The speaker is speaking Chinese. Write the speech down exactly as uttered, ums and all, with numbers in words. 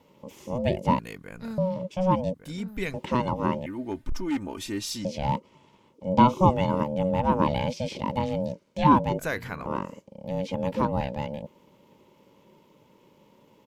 北京那边的，嗯，就是你第一遍看的话，你如果不注意某些细节，你到后面的话你就没办法联系起来。但是你第二遍再看的话，因为前面看过一遍，你